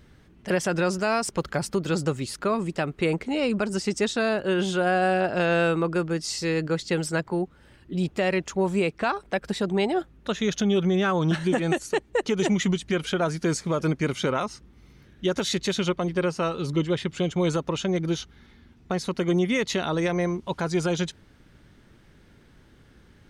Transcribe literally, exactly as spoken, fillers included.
Teresa Drozda z podcastu Drozdowisko. Witam pięknie i bardzo się cieszę, że e, mogę być gościem znaku litery człowieka. Tak to się odmienia? To się jeszcze nie odmieniało nigdy, więc kiedyś musi być pierwszy raz i to jest chyba ten pierwszy raz. Ja też się cieszę, że pani Teresa zgodziła się przyjąć moje zaproszenie, gdyż państwo tego nie wiecie, ale ja miałem okazję zajrzeć